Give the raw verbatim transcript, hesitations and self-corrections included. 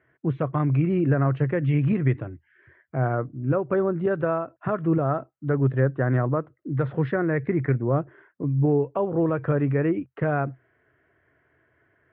و سەقامگیری لە ناوچەکە جێگیر بێتن لەو پەیوەندیەدا هەردوولا دەگوترێت یعنی ئەڵبەت دەستخۆشیان لە یەکتری کردووە بۆ ئەو ڕۆڵە کاریگەرەی کە